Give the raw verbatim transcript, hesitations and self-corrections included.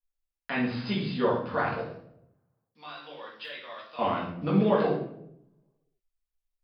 and cease your prattle. My lord Jagar Thon, the mortal